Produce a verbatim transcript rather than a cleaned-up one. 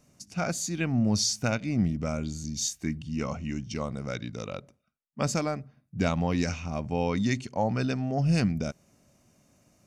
تأثیر مستقیمی بر زیست گیاهی و جانوری دارد. مثلا دمای هوا یک عامل مهم در